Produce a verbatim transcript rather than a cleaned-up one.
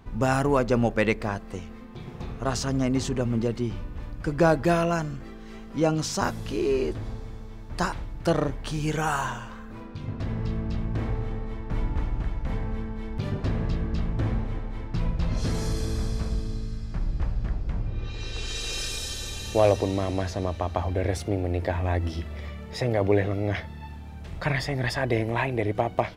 Baru aja mau P D K T, rasanya ini sudah menjadi kegagalan yang sakit tak terkira. Walaupun mama sama papa udah resmi menikah lagi, saya nggak boleh lengah. Karena saya ngerasa ada yang lain dari papa.